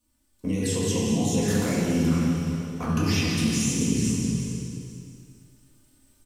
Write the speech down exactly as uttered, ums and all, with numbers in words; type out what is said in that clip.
něco, co mozek chrání a duši tísní.